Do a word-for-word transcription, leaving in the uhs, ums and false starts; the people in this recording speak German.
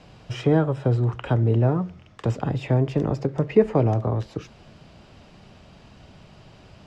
Schere versucht Camilla, das Eichhörnchen aus der Papiervorlage auszuschneiden.